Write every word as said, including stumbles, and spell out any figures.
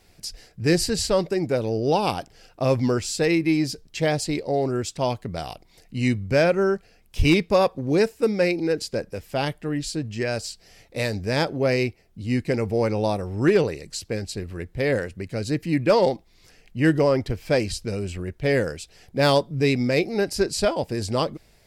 This is something that a lot of Mercedes chassis owners talk about. You better keep up with the maintenance that the factory suggests, and that way you can avoid a lot of really expensive repairs, because if you don't, you're going to face those repairs. Now, the maintenance itself is not